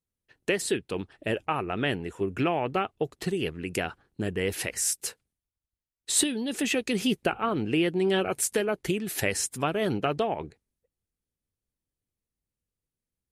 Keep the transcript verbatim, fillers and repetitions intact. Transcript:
Dessutom är alla människor glada och trevliga när det är fest. Sune försöker hitta anledningar att ställa till fest varenda dag.